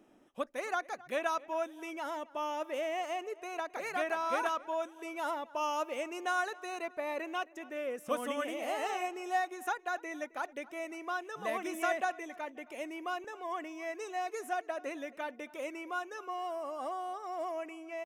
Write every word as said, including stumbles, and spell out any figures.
हो तेरा घग्गरा बोलियां पावे नी तेरा घग्गरा बोलियां पावे नी नाल तेरे पैर नचदे सोहणिए नी लेगी साडा दिल कढ के नी मन मोहणिए साडा दिल कढ के नी मन मोहणिए नी लेगी साडा दिल कढ के नी मन मोहणिए।